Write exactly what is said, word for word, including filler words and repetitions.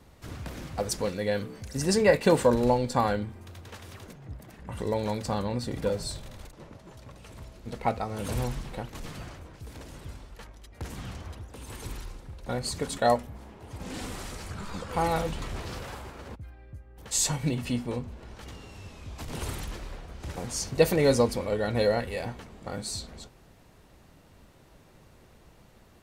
at this point in the game. Because he doesn't get a kill for a long time. Like a long, long time. I want to see what he does. There's a pad down there. Oh, okay. Nice, good scout. The pad. So many people. Nice. He definitely goes ultimate low ground here, right? Yeah. Nice.